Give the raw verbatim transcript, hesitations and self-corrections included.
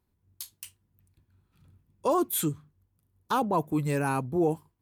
Otu agbakwunyere abụọ.